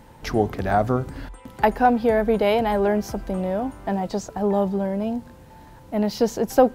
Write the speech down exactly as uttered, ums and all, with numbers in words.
Ritual cadaver. I come here every day and I learn something new, and I just, I love learning. And it's just, it's so